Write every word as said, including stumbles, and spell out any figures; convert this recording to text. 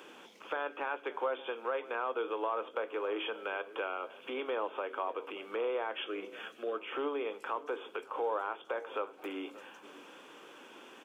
Fantastic question. Right now, there's a lot of speculation that uh, female psychopathy may actually more truly encompass the core aspects of the